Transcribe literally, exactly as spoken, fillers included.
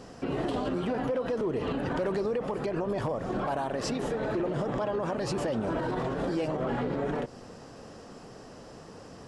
Y yo espero que dure, espero que dure porque es lo mejor para Arrecife y lo mejor para los arrecifeños. Y en